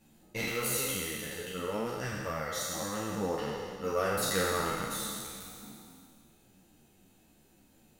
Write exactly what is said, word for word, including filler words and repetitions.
It was situated at the Roman Empire's northern border, the Line of Germanicus.